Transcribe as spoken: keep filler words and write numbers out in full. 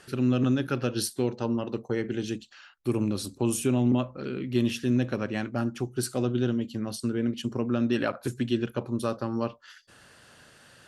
yatırımlarını ne kadar riskli ortamlarda koyabilecek durumdasın? Pozisyon alma e, genişliğin ne kadar? Yani ben çok risk alabilirim Ekin. Aslında benim için problem değil. Aktif bir gelir kapım zaten var.